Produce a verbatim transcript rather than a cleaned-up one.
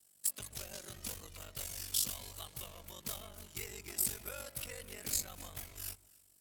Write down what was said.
ыстык бәрін құртады, жалған дамына егесіп өткен ер жаман.